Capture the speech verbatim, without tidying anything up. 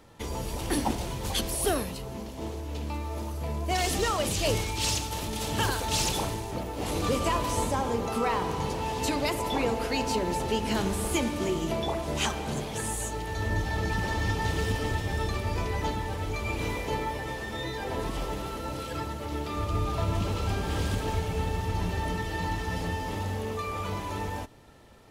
Absurd! There is no escape! Without solid ground, terrestrial creatures become simply helpless.